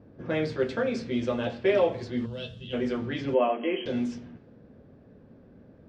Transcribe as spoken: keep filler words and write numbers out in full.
Claims for attorney's fees on that fail because we've read, you know, these are reasonable allegations.